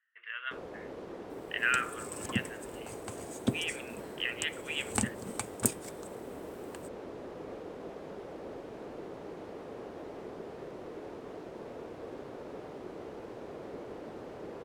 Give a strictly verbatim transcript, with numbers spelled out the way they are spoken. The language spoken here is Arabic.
العلاقة الجسد قوية من يعني هي قوية من تحت.